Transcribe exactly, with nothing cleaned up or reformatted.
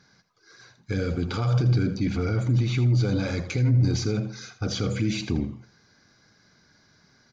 Er betrachtete die Veröffentlichung seiner Erkenntnisse als Verpflichtung.